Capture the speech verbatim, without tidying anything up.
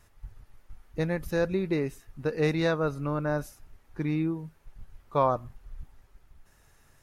In its early days, the area was known as Crieff Corner.